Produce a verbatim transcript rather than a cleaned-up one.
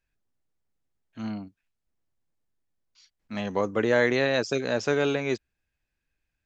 हम्म। नहीं, बहुत बढ़िया आइडिया है, ऐसे ऐसा कर लेंगे।